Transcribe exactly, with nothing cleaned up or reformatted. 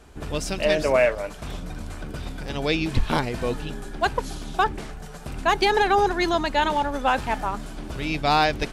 Well, sometimes... And away I run. And away you die, Bogey. What the fuck? God damn it, I don't want to reload my gun, I want to revive Kappa. Revive the